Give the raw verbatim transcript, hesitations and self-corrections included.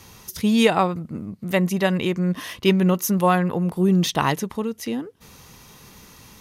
wenn sie dann eben den benutzen wollen, um grünen Stahl zu produzieren?